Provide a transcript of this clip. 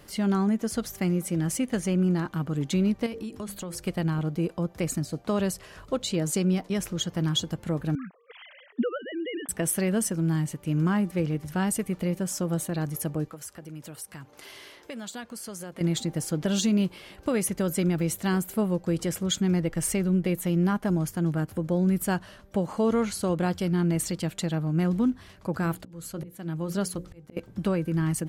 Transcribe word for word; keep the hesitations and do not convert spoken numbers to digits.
Националните собственици на сите земји на абориджините и островските народи од Теснес од Торес, од чија земја ја слушате нашата програма. Среда, седумнаесети мај две илјади дваесет и трета, со вас е Радица Бојковска-Димитровска. Веднаш накусо за денешните содржини, повестите од земјава и странство во кои ќе слушнеме дека седум деца и натаму остануваат во болница по хорор со обраќајна несреќа вчера во Мелбурн, кога автобус со деца на возраст од пет до единаесет